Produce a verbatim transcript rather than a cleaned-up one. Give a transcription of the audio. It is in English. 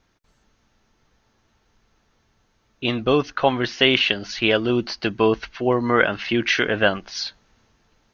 In both conversations he alludes to both former and future events.